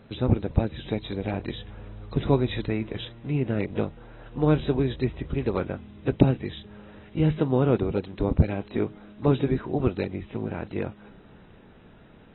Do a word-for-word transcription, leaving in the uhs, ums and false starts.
dobro da paziš šta ćeš da radiš, kod koga ćeš da ideš, nije naivno. Moraš da budeš disciplinovana, da paziš. Ja sam morao da uradim tu operaciju, možda bih umro da je nisam uradio.